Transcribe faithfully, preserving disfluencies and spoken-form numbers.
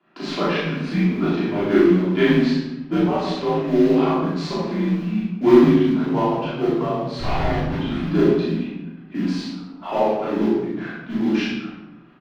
Distraction and think that if I go with Dennis, there must after all happen something in me worthy to command her man's half-witted fidelity, his half-heroic devotion.